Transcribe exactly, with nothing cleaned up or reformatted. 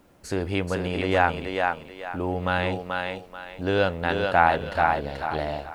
สื่อพิมพ์วันนี้หรือยังรู้ไหมเรื่องนั้นกลายเป็นข่าวใหญ่แล้ว